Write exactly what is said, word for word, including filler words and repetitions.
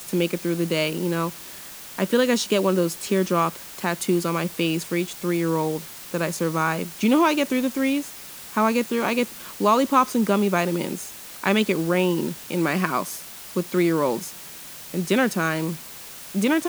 to make it through the day, you know. I feel like I should get one of those teardrop tattoos on my face for each three-year-old that I survived. Do you know how I get through the threes? How I get through? I get lollipops and gummy vitamins. I make it rain in my house with three-year-olds. And dinner time, dinner time